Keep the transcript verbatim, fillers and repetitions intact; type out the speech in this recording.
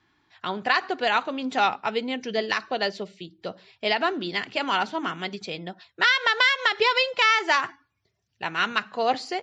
A un tratto però cominciò a venir giù dell'acqua dal soffitto e la bambina chiamò la sua mamma dicendo: «Mamma, mamma, piove in casa!» La mamma accorse